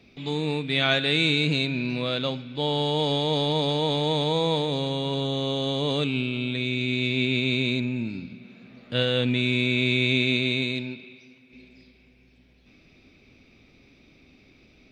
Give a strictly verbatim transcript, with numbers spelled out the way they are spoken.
المغضوب عليهم ولا الضالين آمين.